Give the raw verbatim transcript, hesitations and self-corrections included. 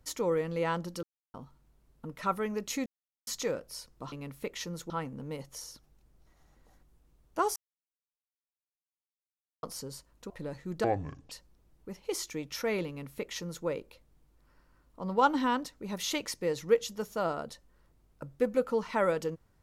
historian Leander Delisle, uncovering the Tudor Stuarts behind in fictions behind the myths. Thus, answers to popular whodunit, with history trailing in fiction's wake. On the one hand, we have Shakespeare's Richard the Third, a biblical Herod and